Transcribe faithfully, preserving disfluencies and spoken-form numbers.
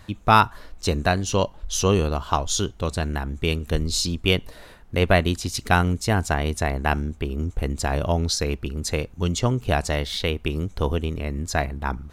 第八，简单说，所有的好事都在南边跟西边。礼拜二这一天，正财在南边，偏财往西边找，文昌徛在西边，桃花人缘在南